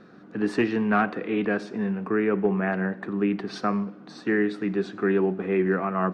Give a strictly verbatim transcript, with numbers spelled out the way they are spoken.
A decision not to aid us in an agreeable manner could lead to some seriously disagreeable behavior on our